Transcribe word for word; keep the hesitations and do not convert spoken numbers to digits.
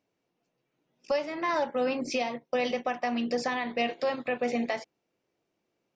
Fue senador provincial por el departamento San Alberto en representación del Departamento Limítrofe.